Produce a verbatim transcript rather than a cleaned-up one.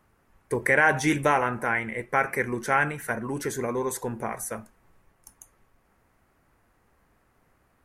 Toccherà a Jill Valentine e Parker Luciani far luce sulla loro scomparsa.